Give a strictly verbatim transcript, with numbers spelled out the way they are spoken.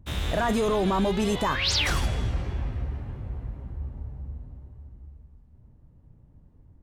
Radio Roma Mobilità.